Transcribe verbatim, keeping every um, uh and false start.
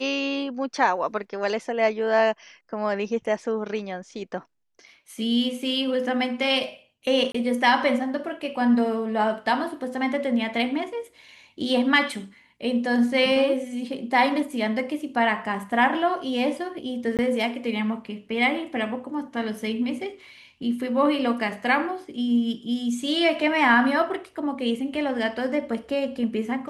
y mucha agua, porque igual eso le ayuda, como dijiste, a sus riñoncitos. Sí, sí, justamente eh, yo estaba pensando porque cuando lo adoptamos supuestamente tenía tres meses y es macho. Ujú. Entonces dije- estaba investigando que si para castrarlo y eso, y entonces decía que teníamos que esperar y esperamos como hasta los seis meses y fuimos y lo castramos y, y sí, es que me daba miedo porque como que dicen que los gatos después que, que empiezan